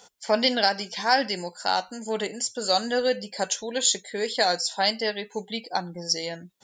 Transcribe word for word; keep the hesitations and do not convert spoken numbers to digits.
Von den Radikaldemokraten wurde insbesondere die katholische Kirche als Feind der Republik angesehen.